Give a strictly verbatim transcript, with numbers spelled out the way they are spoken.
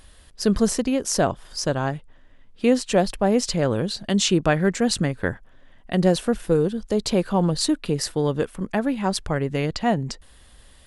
"Simplicity itself," said I. "He is dressed by his tailors, and she by her dressmaker. And as for food, they take home a suitcase full of it from every house party they attend."